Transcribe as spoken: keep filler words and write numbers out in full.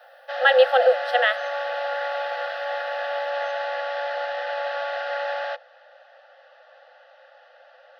มันมีคนอื่นใช่ไหม